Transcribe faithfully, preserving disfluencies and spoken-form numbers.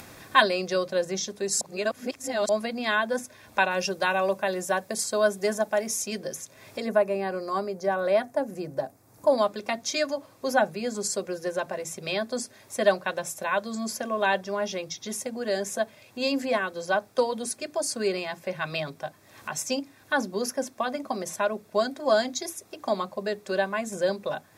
além de outras instituições conveniadas para ajudar a localizar pessoas desaparecidas. Ele vai ganhar o nome de Alerta Vida. Com o aplicativo, os avisos sobre os desaparecimentos serão cadastrados no celular de um agente de segurança e enviados a todos que possuírem a ferramenta. Assim, as buscas podem começar o quanto antes e com uma cobertura mais ampla.